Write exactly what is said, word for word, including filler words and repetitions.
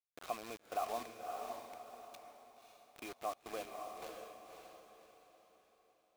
Coming weak for that one. Few starts to win.